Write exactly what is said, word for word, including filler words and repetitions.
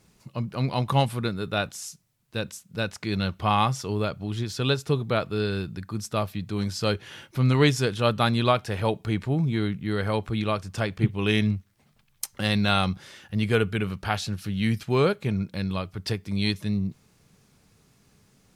I'm I'm, I'm confident that that's that's that's gonna pass all that bullshit. So let's talk about the the good stuff you're doing. So from the research I've done, you like to help people. You're you're a helper. You like to take people in. And um and you got a bit of a passion for youth work and, and like protecting youth, and